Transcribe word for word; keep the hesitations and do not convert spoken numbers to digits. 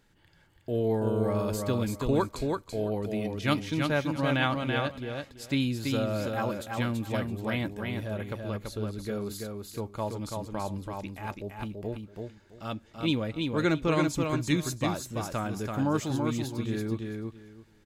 or, or uh, still, uh, in, still court, in court, or, or the injunctions, the injunctions haven't run out, run out yet. yet. Steve's, Steve's uh, Alex, Alex Jones, like Jones rant that we had a couple episodes ago is still causing us some problems with the Apple people. people. Um, anyway, anyway, we're going to put on some produced spots this time. The commercials we used to do